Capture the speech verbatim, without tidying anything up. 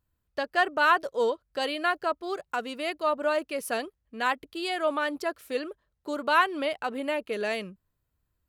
तकर बाद ओ करीना कपूर आ विवेक ओबेरॉय के सङ्ग नाटकीय रोमाञ्चक फिल्म 'कुर्बान'मे अभिनय कयलनि।